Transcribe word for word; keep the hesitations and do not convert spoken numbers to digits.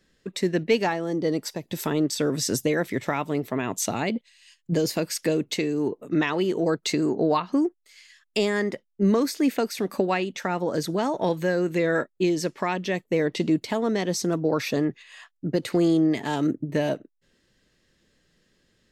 to the Big Island and expect to find services there if you're traveling from outside. Those folks go to Maui or to Oahu. And mostly folks from Kauai travel as well, although there is a project there to do telemedicine abortion between um, the